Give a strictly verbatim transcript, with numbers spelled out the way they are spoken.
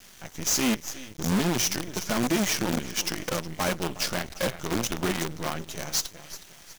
I can see the ministry, the foundational ministry of Bible Tract Echoes, the radio broadcast,